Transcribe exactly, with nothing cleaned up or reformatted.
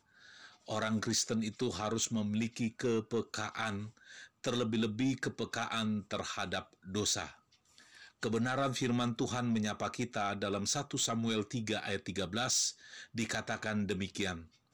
Orang Kristen itu harus memiliki kepekaan, terlebih-lebih kepekaan terhadap dosa. Kebenaran firman Tuhan menyapa kita dalam satu Samuel tiga ayat tiga belas, dikatakan demikian.